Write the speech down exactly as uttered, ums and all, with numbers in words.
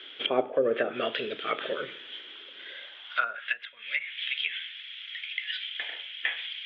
popcorn without melting the popcorn. Uh, that's one way. Thank you.